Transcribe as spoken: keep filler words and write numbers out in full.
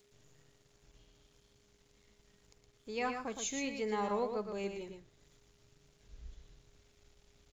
я хочу единорога беби